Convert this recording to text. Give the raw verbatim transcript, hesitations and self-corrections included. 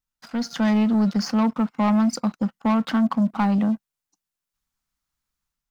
Frustrated with the slow performance of the Fortran compiler.